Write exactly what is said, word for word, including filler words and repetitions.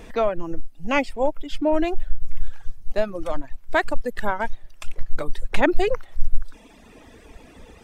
Going on a nice walk this morning. Then we're gonna pack up the car, go to camping.